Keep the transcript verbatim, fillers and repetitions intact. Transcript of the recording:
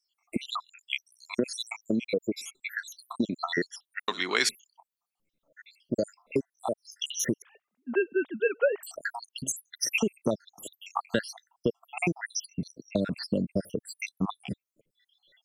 waste.